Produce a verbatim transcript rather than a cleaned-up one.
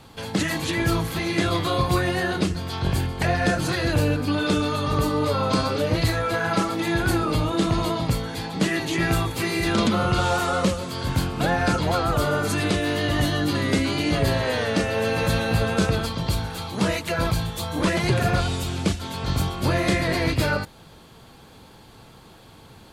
Did you feel the wind as it blew all around you? Did you feel the love that was in the air? Wake up, wake up, wake up.